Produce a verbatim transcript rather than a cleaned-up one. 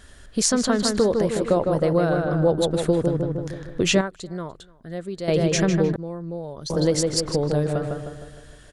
He sometimes thought they forgot where they were and what was before them, but Jacques did not, and every day he trembled more and more as the list was called over.